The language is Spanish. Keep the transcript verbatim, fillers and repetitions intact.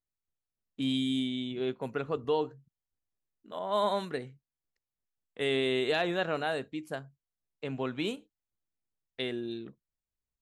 Y eh, compré el hot dog. No, hombre. Eh, hay una rebanada de pizza. Envolví el,